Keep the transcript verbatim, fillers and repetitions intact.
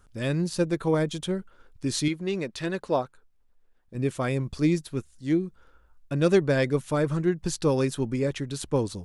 "Then," said the coadjutor, "this evening at ten o'clock, and if I am pleased with you, another bag of five hundred pistoles will be at your disposal."